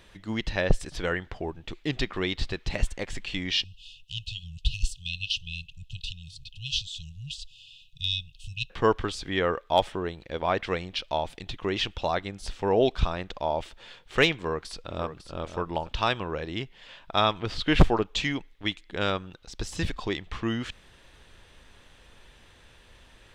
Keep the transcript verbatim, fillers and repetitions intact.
G U I tests, it's very important to integrate the test execution into your test management or continuous integration servers. Um, for that purpose, we are offering a wide range of integration plugins for all kind of frameworks um, uh, for a long time already. Um, with Squish Folder two, we um, specifically improved